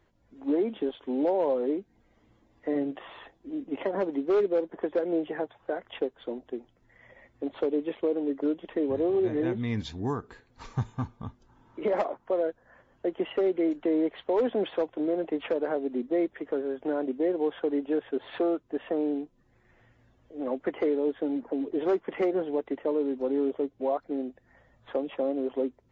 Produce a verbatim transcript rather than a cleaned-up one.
outrageous lie, and you can't have a debate about it because that means you have to fact check something. And so they just let him regurgitate whatever it is. That means work. Yeah, but uh, like you say, they, they expose themselves the minute they try to have a debate because it's non-debatable, so they just assert the same, you know, potatoes. And, and it's like potatoes is what they tell everybody. It was like walking in sunshine. It was like